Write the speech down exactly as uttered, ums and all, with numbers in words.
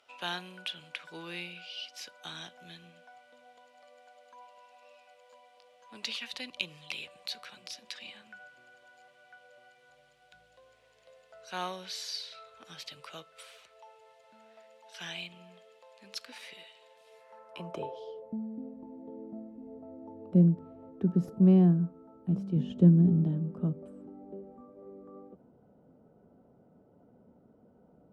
entspannt und ruhig zu atmen und dich auf dein Innenleben zu konzentrieren. Raus aus dem Kopf, rein ins Gefühl, in dich. Denn du bist mehr als die Stimme in deinem Kopf.